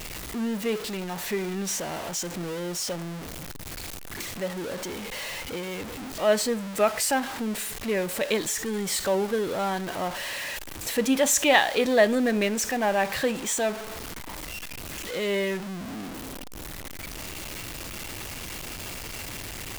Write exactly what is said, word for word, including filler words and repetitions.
udvikling og følelser og sådan noget, som, hvad hedder det, øh, også vokser. Hun bliver jo forelsket i skovridderen, og fordi der sker et eller andet med mennesker, når der er krig, så øh,